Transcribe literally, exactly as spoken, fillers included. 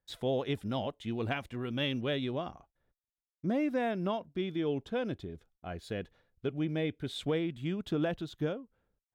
for if not, you will have to remain where you are." "May there not be the alternative," I said, "that we may persuade you to let us go?"